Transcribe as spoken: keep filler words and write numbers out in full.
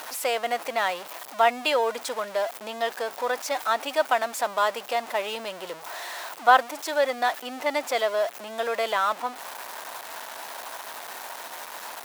സേവനത്തിനായി വണ്ടി ഓടിച്ചുകൊണ്ട് നിങ്ങൾക്ക് കുറച്ച് അധിക പണം സമ്പാദിക്കാൻ കഴിയുമെങ്കിലും വർദ്ധിച്ചു വരുന്ന ഇന്ധന ചെലവ് നിങ്ങളുടെ ലാഭം